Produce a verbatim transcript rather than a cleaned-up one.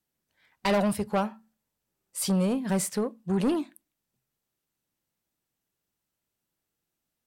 Alors on fait quoi? Ciné, resto, bowling?